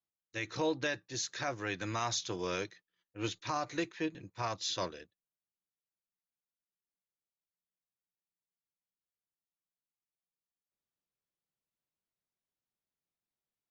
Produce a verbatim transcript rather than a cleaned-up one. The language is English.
They called that discovery the masterwork. It was part liquid and part solid.